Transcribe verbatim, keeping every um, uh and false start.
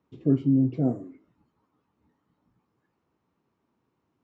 person in town.